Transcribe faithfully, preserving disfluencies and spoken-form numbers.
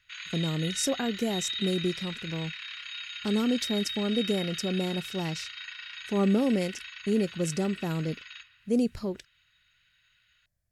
Anami, so our guest may be comfortable. Anami transformed again into a man of flesh. For a moment, Enoch was dumbfounded. Then he poked